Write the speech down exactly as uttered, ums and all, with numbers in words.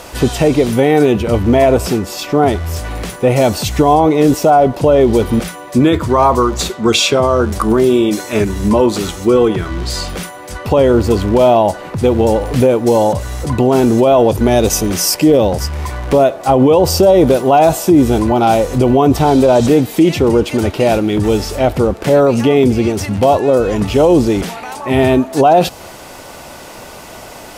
to take advantage of Madison's strengths. They have strong inside play with Nick Roberts, Richard Green, and Moses Williams. Players as well that will, that will blend well with Madison's skills. But I will say that last season, when I, the one time that I did feature Richmond Academy was after a pair of games against Butler and Josie. And last